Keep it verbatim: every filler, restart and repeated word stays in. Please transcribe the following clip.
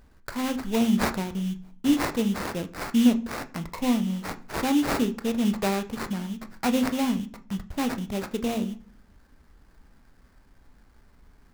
Carved wainscoting, Eastern silks, nooks, and corners, some secret and dark as night, others light and pleasant as the day.